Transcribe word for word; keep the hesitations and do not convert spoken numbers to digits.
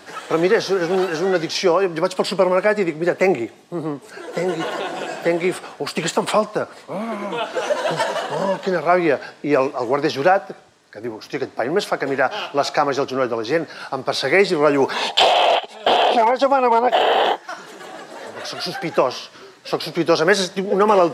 Però mira, és, és, un, és una addicció. Jo vaig pel supermercat i dic, mira, tengui. Tengui, tengui. Hosti, que està en falta. Oh, oh, quina ràbia. I el, el guàrdia jurat, que diu, hòstia, aquest pany només fa que mirar les cames i el genoll de la gent, em persegueix i rotllo... Soc sospitós. Soc sospitós. A més, és un home a